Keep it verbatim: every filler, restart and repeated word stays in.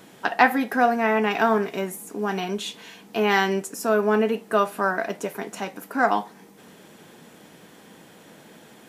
Every curling iron I own is one inch, and so I wanted to go for a different type of curl.